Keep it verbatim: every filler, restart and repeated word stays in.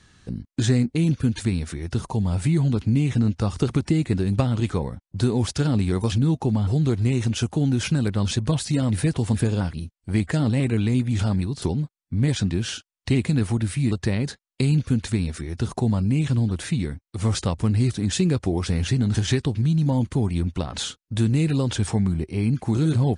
Zijn één komma tweeënveertig vierhonderdnegenentachtig betekende een baanrecord. De Australiër was nul komma honderdnegen seconden sneller dan Sebastian Vettel van Ferrari. W K-leider Lewis Hamilton, Mercedes, tekende voor de vierde tijd, één komma tweeënveertig negenhonderdvier. Verstappen heeft in Singapore zijn zinnen gezet op minimaal podiumplaats. De Nederlandse Formule één-coureur hoopt